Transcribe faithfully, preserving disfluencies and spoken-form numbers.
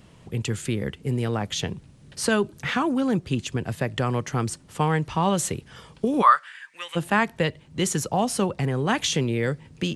interfered in the election. So how will impeachment affect Donald Trump's foreign policy? Or will the fact that this is also an election year be